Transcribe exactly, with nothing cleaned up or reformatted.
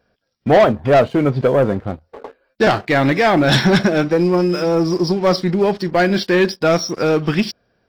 Moin, ja, schön, dass ich dabei sein kann. Ja, gerne, gerne. Wenn man äh, so, sowas wie du auf die Beine stellt, das äh, berichten